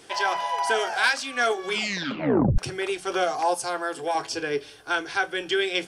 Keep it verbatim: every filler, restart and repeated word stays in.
So, as you know, we, Committee for the Alzheimer's Walk today, um, have been doing a